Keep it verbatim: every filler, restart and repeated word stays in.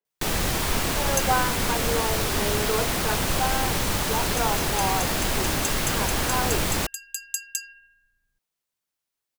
เธอวางมันลงในรถรับจ้างและรอคอยถึงทางเข้า